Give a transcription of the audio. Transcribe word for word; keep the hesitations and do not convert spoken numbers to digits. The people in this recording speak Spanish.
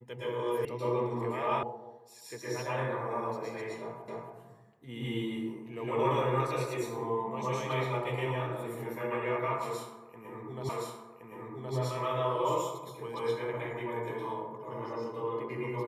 pero de todo lo que va, se salen enamorados de ella. Y lo bueno de Mallorca es que como es una isla pequeña, la diferencia de Mallorca, pues en unas, en una semana o dos, que puedes ver prácticamente todo, por lo menos todo lo típico